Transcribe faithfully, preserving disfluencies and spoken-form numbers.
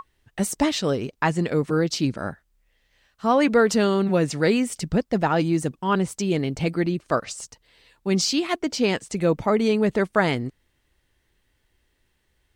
especially as an overachiever. Holly Bertone was raised to put the values of honesty and integrity first. When she had the chance to go partying with her friends,